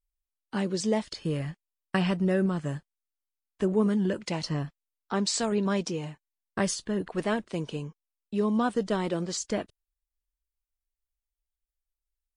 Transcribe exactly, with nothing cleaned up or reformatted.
I was left here. I had no mother. The woman looked at her. I'm sorry, my dear. I spoke without thinking. Your mother died on the step.